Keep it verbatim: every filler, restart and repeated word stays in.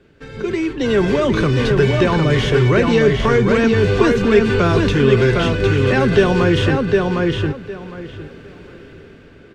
Good evening and welcome to the Dalmatian radio program with Rick Bartulovich. Our Dalmatian, our Dalmatian.